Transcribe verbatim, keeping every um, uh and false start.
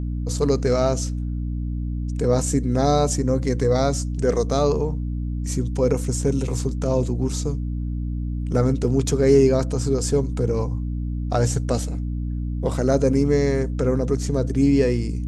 no solo te vas, te vas sin nada, sino que te vas derrotado y sin poder ofrecerle resultado a tu curso. Lamento mucho que haya llegado a esta situación, pero a veces pasa. Ojalá te anime para una próxima trivia y